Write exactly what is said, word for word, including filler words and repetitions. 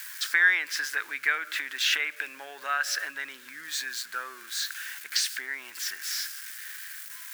experiences that we go to to shape and mold us, and then he uses those experiences